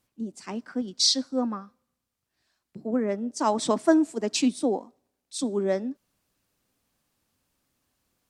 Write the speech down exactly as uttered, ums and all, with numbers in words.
你才可以吃喝吗？仆人照所吩咐的去做，主人